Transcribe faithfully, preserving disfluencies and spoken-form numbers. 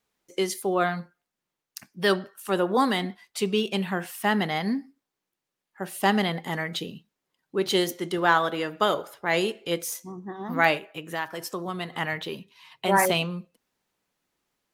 is for the for the woman to be in her feminine, her feminine energy, which is the duality of both, right? It's mm-hmm. right, exactly. It's the woman energy. And right. same